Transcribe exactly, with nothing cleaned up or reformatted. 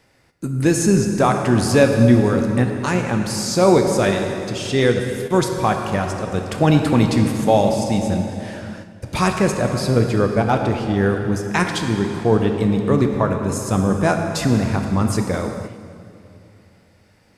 This is Doctor Zev Neuwirth, and I am so excited to share the first podcast of the twenty twenty-two fall season. The podcast episode you're about to hear was actually recorded in the early part of this summer, about two and a half months ago.